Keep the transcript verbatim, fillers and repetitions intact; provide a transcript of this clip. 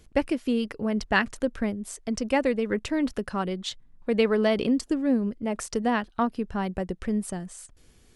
Becafigue went back to the prince, and together they returned to the cottage, where they were led into the room next to that occupied by the princess.